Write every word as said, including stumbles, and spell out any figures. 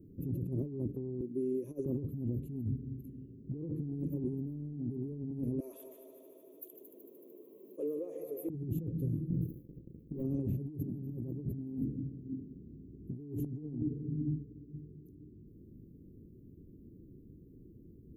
تتعلق بهذا الركن الركين بركن الإيمان باليوم الآخر، والمباحث فيه شتى، والحديث عن هذا الركن ذو شجون.